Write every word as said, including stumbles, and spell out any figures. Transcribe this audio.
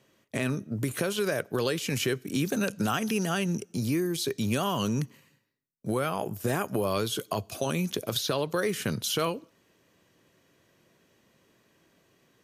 And because of that relationship, even at ninety-nine years young, well, that was a point of celebration. So